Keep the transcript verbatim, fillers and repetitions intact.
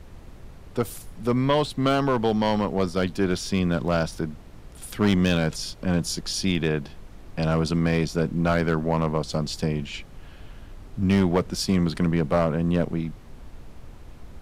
the f- the most memorable moment was I did a scene that lasted three minutes and it succeeded, and I was amazed that neither one of us on stage knew what the scene was going to be about, and yet we